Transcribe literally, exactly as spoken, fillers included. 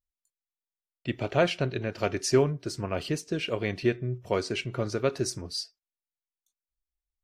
Die Partei stand in der Tradition des monarchistisch orientierten preußischen Konservatismus.